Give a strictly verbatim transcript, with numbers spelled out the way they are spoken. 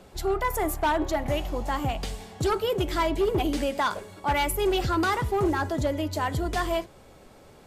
छोटा सा spark generate होता है जो कि दिखाई भी नहीं देता और ऐसे में हमारा फोन ना तो जल्दी चार्ज होता है